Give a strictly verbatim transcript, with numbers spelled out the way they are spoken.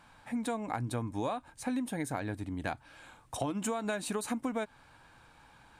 행정안전부와 산림청에서 알려드립니다. 건조한 날씨로 산불 발